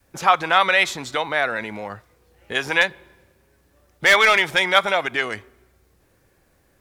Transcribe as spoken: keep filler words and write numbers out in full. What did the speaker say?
It's how denominations don't matter anymore, isn't it? Man, we don't even think nothing of it, do we?